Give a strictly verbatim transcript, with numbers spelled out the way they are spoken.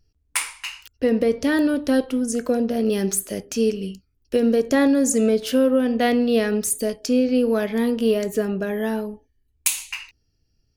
Pembe tano tatu ziko ndani ya mstatili. Pembe tano zimechorwa ndani ya mstatili wa rangi ya zambarau.